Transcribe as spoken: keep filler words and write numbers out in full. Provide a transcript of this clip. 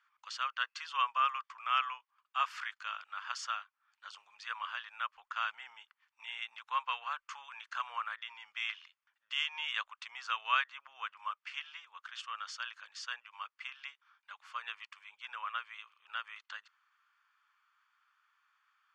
Kwa sababu tatizo ambalo tunalo Afrika, na hasa nazungumzia mahali ninapokaa mimi, ni, ni kwamba watu ni kama wana dini mbili. Dini ya kutimiza wajibu wa Jumapili, Wakristo wanasali kanisani Jumapili na kufanya vitu vingine wanavyo vinavyohitaji.